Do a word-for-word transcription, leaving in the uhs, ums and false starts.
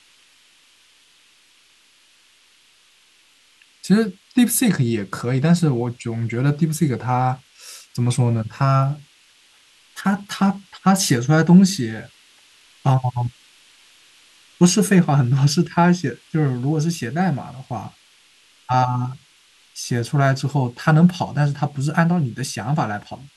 其实 DeepSeek 也可以，但是我总觉得 DeepSeek 它怎么说呢？它它它它写出来的东西啊，不是废话很多，是他写，就是如果是写代码的话，啊，写出来之后它能跑，但是它不是按照你的想法来跑。